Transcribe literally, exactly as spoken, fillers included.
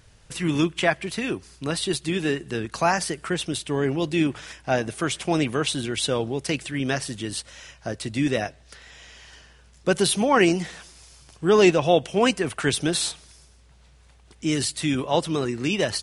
through Luke chapter two. Let's just do the, the classic Christmas story, and we'll do uh, the first twenty verses or so. We'll take three messages uh, to do that. But this morning, really the whole point of Christmas is to ultimately lead us